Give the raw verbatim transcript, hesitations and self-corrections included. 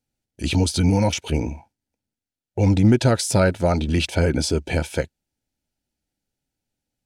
Ich musste nur noch springen. Um die Mittagszeit waren die Lichtverhältnisse perfekt.